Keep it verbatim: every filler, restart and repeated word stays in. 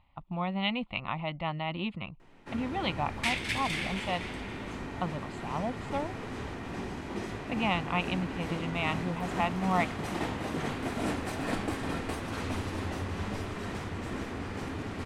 more than anything I had done that evening, and he really got quite flabby and said, "A little salad, sir?" Again, I imitated a man who has had more experience.